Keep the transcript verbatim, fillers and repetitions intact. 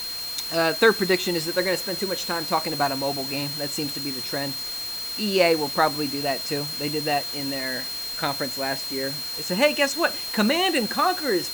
Uh, third prediction is that they're going to spend too much time talking about a mobile game. That seems to be the trend. E A will probably do that too. They did that in their conference last year. They said, hey, guess what? Command and Conquer is